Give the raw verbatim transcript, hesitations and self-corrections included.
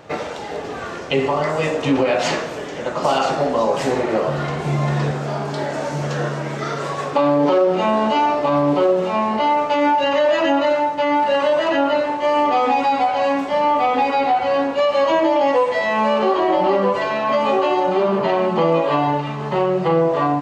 A violin duet in a classical mode. Here we go.